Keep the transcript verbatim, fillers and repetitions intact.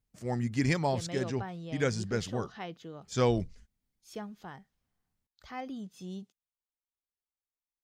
for him. You get him off schedule, he does his best work. So, 相反，他立即